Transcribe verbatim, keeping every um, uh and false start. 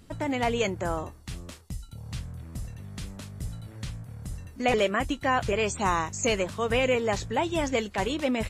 En el aliento. La emblemática Teresa se dejó ver en las playas del Caribe mexicano.